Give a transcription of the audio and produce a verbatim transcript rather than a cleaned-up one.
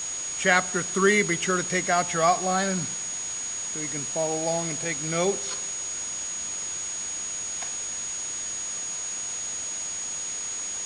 chapter three. Be sure to take out your outline so you can follow along and take notes.